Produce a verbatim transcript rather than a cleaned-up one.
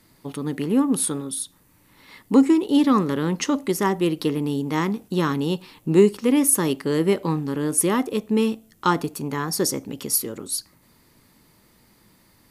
olduğunu biliyor musunuz? Bugün İranlıların çok güzel bir geleneğinden, yani büyüklere saygı ve onları ziyaret etme adetinden söz etmek istiyoruz.